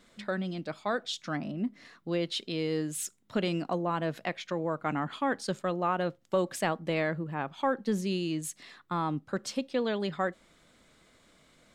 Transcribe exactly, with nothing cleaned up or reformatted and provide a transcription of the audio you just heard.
turning into heart strain, which is putting a lot of extra work on our heart. So for a lot of folks out there who have heart disease, um, particularly heart